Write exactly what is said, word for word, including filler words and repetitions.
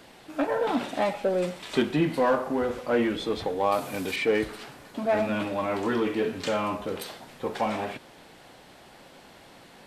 I don't know, actually. To debark with, I use this a lot, and to shape. Okay. And then when I really get down to, to final